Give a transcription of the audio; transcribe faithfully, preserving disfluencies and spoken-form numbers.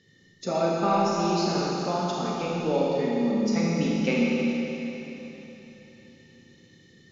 在巴士上剛才經過屯門青年徑